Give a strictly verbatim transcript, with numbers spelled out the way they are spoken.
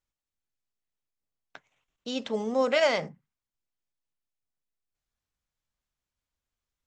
이 동물은